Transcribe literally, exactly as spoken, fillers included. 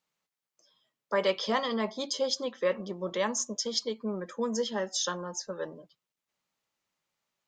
Bei der Kernenergietechnik werden die modernsten Techniken mit hohen Sicherheitsstandards verwendet.